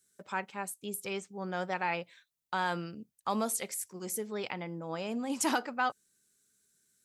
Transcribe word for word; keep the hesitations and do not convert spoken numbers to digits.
the podcast these days will know that I um, almost exclusively and annoyingly talk about